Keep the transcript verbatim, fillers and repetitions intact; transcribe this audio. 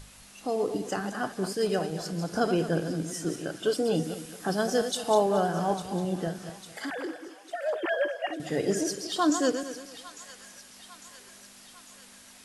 抽一张，它不是有什么特别的意思的，就是你好像是抽了，然后从你的看，我觉得也是算是